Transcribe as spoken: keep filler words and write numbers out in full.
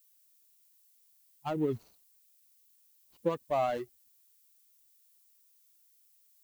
I was struck by